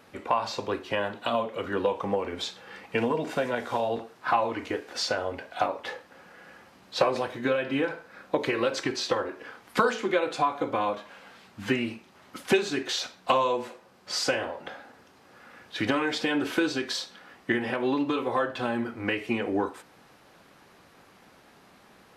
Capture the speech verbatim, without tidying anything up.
you possibly can out of your locomotives in a little thing I call How to Get the Sound Out. Sounds like a good idea? Okay, let's get started. First, we got to talk about the physics of sound. So if you don't understand the physics, you're going to have a little bit of a hard time making it work.